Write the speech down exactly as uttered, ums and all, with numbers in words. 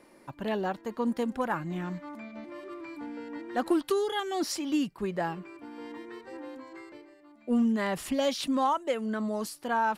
apre all'arte contemporanea. La cultura non si liquida. Un flash mob è una mostra